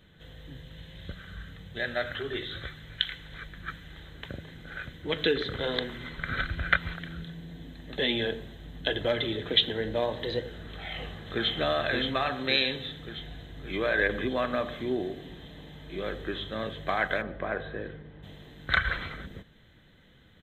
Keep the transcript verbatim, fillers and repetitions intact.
We are not tourists. What does um, being a, a devotee to Krishna involve? Does it? Krishna involved means you are every one of you. You are Krishna's part and parcel.